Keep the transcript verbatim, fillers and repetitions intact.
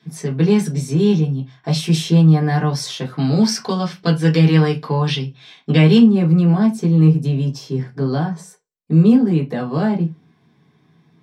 Блеск зелени, ощущение наросших мускулов под загорелой кожей, горение внимательных девичьих глаз, милые товарищи.